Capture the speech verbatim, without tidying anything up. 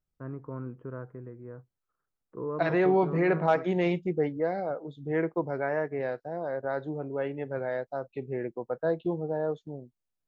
पता नहीं कौन चुरा के ले गया। तो अब मैं अरे सोच वो रहा हूँ भेड़ ना। भागी नहीं थी भैया। उस भेड़ को भगाया गया था, राजू हलवाई ने भगाया था आपके भेड़ को। पता है क्यों भगाया उसने?